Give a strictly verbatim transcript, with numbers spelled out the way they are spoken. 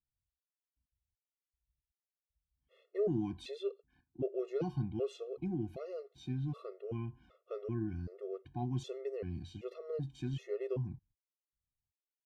因为我其实我我觉得很多时候，因为我发现其实很多很多人，我包括身边的人也是，就他们其实学历都很，